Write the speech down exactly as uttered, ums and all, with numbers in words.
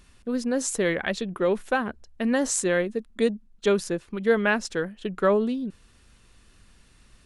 It was necessary I should grow fat, and necessary that good Joseph, your master, should grow lean.